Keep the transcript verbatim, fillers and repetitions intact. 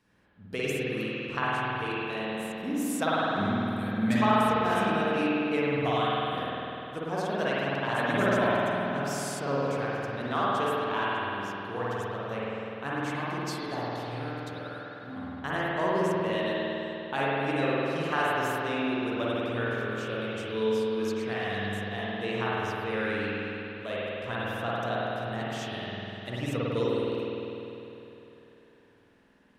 Basically, Patrick Bateman's son. Toxic masculinity embodied. The question that I kept asking is, I'm so attracted to him, and not just the actor who's gorgeous, but like, I'm attracted to that character. And I've always been, I, you know, he has this thing with one of the characters showing Jules, who is trans, and they have this very, like, kind of fucked up connection, and he's a bully.